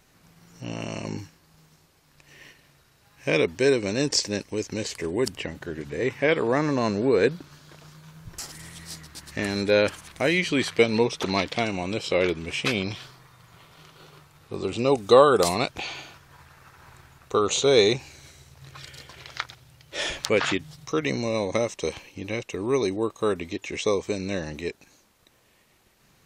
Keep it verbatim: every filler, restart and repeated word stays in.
Um, had a bit of an incident with Mister Woodchunker today. Had it running on wood. And uh, I usually spend most of my time on this side of the machine. So there's no guard on it, per se. But you'd pretty well have to, you'd have to really work hard to get yourself in there and get